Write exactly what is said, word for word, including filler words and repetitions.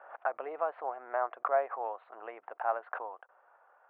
I believe I saw him mount a grey horse and leave the palace court.